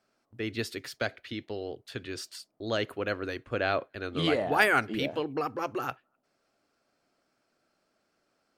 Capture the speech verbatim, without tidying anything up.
they just expect people to just like whatever they put out, and then they're yeah, like, why aren't people yeah. blah blah blah?